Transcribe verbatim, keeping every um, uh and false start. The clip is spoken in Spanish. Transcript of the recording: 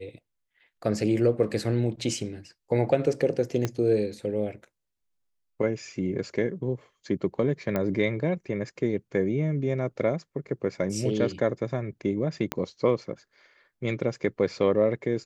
eh, conseguirlo porque son muchísimas. ¿Cómo cuántas cartas tienes tú de Zoroark? Pues sí, es que, uf, si tú coleccionas Gengar, tienes que irte bien, bien atrás porque pues hay muchas Sí, cartas antiguas y costosas. Mientras que pues Zoroark es